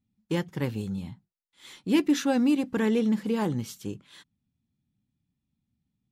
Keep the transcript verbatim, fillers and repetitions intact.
и откровения. Я пишу о мире параллельных реальностей,